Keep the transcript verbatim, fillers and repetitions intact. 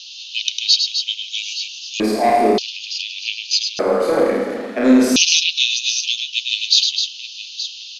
is off the and then the